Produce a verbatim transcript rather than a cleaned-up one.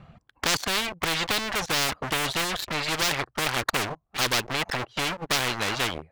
गासै ब्रैजिदाइन रोजा द'जौ स्निजिबा हेक्टर हाखौ आबादनि थांखियै बाहायनाय जायो।